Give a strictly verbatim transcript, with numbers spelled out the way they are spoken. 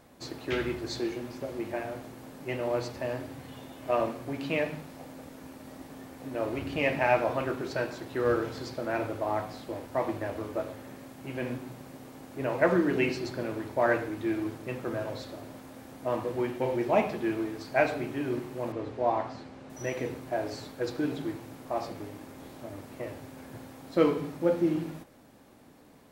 security decisions that we have in O S ten. Um, we can't, you know, we can't have a one hundred percent secure system out of the box. Well, probably never, but even, you know, every release is going to require that we do incremental stuff. Um, but we, what we'd like to do is, as we do one of those blocks, make it as, as good as we possibly uh, can. So what the